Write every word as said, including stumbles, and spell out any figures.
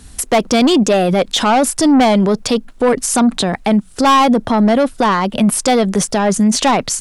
Expect any day that Charleston men will take Fort Sumter and fly the Palmetto flag instead of the Stars and Stripes.